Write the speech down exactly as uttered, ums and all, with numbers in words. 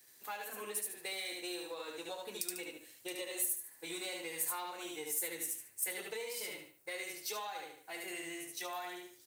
Fathers and Holy Spirit, they, they, uh, they walk in unity. Yeah, there is union, there is harmony, there is, there is celebration, there is joy. I say there is joy,